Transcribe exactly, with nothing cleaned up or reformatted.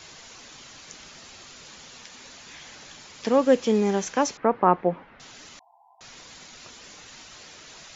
Трогательный рассказ про папу.